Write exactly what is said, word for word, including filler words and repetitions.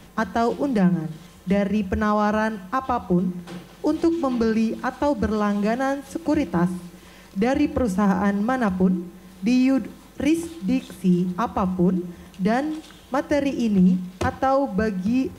atau undangan dari penawaran apapun untuk membeli atau berlangganan sekuritas dari perusahaan manapun di yurisdiksi apapun, dan materi ini atau bagi